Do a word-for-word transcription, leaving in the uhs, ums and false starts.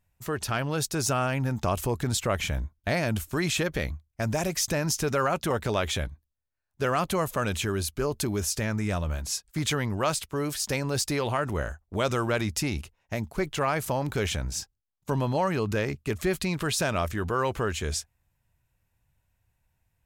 For timeless design and thoughtful construction, and free shipping, and that extends to their outdoor collection. Their outdoor furniture is built to withstand the elements, featuring rust-proof stainless steel hardware, weather-ready teak, and quick-dry foam cushions. For Memorial Day, get fifteen percent off your Burrow purchase